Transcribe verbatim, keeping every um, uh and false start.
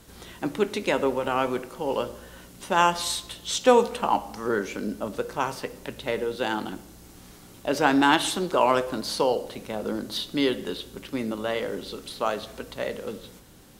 and put together what I would call a fast stovetop version of the classic potatoes-Anna. As I mashed some garlic and salt together and smeared this between the layers of sliced potatoes,